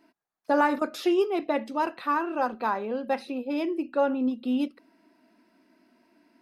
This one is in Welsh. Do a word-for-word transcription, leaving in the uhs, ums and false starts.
Dylai fod tri neu bedwar car ar gael, felly hen ddigon i ni gyd gael.